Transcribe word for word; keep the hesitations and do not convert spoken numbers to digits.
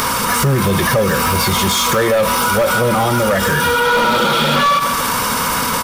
through the decoder. This is just straight up what went on the record.